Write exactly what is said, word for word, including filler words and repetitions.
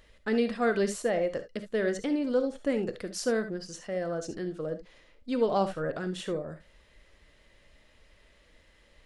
I need hardly say that if there is any little thing that could serve Missus Hale as an invalid, you will offer it, I'm sure."